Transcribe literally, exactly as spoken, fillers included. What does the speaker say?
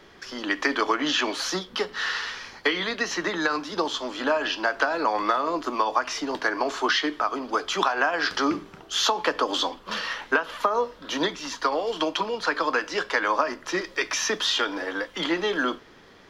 Il était de religion sikh et il est décédé lundi dans son village natal en Inde, mort accidentellement fauché par une voiture à l'âge de cent quatorze ans. La fin d'une existence dont tout le monde s'accorde à dire qu'elle aura été exceptionnelle. Il est né le